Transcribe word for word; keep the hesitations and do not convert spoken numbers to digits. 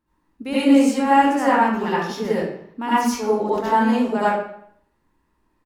बे नैजिबा रोजा रांखौ लाखिदो, मानसिखौ अरनानै हगार।